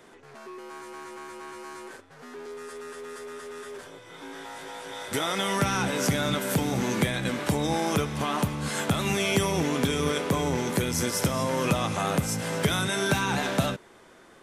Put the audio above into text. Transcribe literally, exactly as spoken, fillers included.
Gonna rise, gonna fall, getting pulled apart, and we all do it all, cause it's all our hearts. Gonna light up